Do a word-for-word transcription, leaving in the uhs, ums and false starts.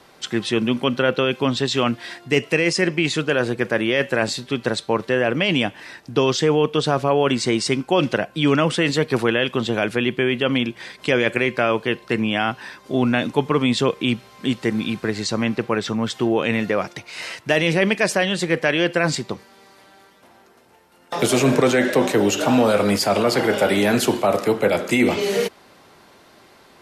suscripción de un contrato de concesión de tres servicios de la Secretaría de Tránsito y Transporte de Armenia, doce votos a favor y seis en contra, y una ausencia que fue la del concejal Felipe Villamil, que había acreditado que tenía un compromiso y Y, ten, y precisamente por eso no estuvo en el debate. Daniel Jaime Castaño, el secretario de Tránsito. Esto es un proyecto que busca modernizar la Secretaría en su parte operativa.